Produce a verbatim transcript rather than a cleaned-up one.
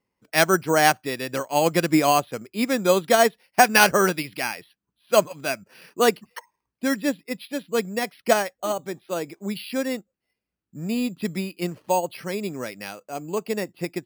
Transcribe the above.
ever drafted, and they're all going to be awesome. Even those guys have not heard of these guys. Some of them, like, they're just, it's just like next guy up. It's like, we shouldn't need to be in fall training right now. I'm looking at ticket